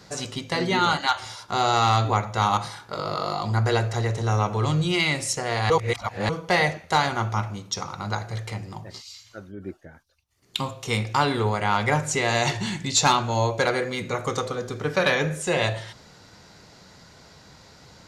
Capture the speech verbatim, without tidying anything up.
basica italiana, uh, guarda, uh, una bella tagliatella alla bolognese, una polpetta e una parmigiana, dai, perché no? Eh, aggiudicato. Ok, allora, grazie, diciamo, per avermi raccontato le tue preferenze.